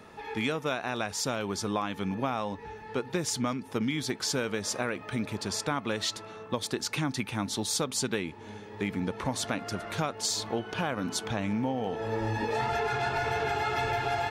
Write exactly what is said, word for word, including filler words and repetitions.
The other L S O is alive and well, but this month the music service Eric Pinkett established lost its county council subsidy, leaving the prospect of cuts or parents paying more.